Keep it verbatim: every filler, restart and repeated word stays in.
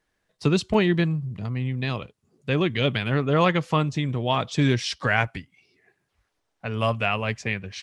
to this point, you've been, I mean, you nailed it. They look good, man. They're they're like a fun team to watch too. They're scrappy. I love that. I like saying they're